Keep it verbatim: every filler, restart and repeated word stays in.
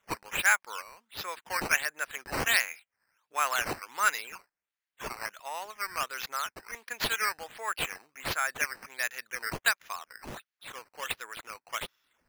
local chaperone, so of course I had nothing to say. While as for money, she had all of her mother's not inconsiderable fortune, besides everything that had been her stepfather's, so of course there was no question.